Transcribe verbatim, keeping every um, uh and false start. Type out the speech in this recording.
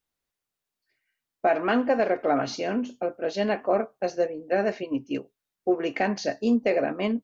Per manca de reclamacions, el present acord esdevindrà definitiu, publicant-se íntegrament